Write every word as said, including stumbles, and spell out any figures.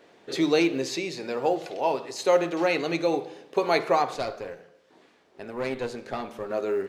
Too late in the season, they're hopeful. Oh, it started to rain. Let me go put my crops out there. And the rain doesn't come for another